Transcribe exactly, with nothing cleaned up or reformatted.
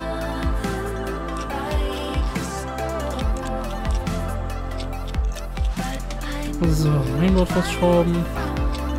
So, Mainboard verschoben.